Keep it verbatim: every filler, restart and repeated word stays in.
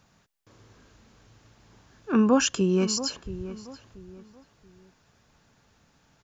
бошки есть